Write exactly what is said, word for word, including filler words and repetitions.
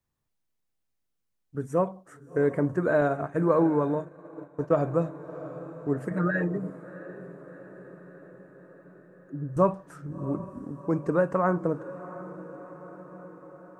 بالظبط. آه، كانت بتبقى حلوه قوي والله، كنت بحبها. والفكره بقى ان بالظبط. و- وكنت بقى طبعا انت مت-